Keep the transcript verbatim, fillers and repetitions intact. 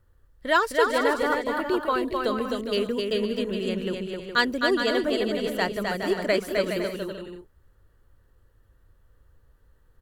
రాష్ట్ర జనాభా ఒకటి పాయింట్ తొమ్మిది ఏడు ఎనిమిది మిలియన్లు, అందులో ఎనభై ఎనిమిది శాతం మంది క్రైస్తవులు.